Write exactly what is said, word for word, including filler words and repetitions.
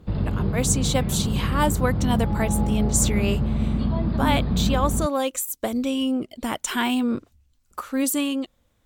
on Mercy's ship, she has worked in other parts of the industry, but she also likes spending that time cruising